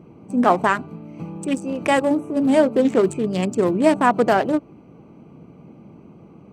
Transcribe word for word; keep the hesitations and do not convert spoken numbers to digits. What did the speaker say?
警告发。据悉，该公司没有遵守去年九月发布的六